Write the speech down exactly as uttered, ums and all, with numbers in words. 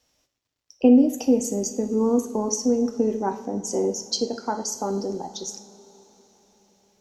In these cases, the rules also include references to the corresponding legislation.